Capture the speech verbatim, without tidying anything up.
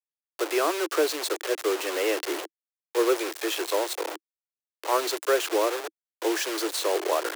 But the omnipresence of heterogeneity, or living fishes also, ponds of fresh water, oceans of salt water,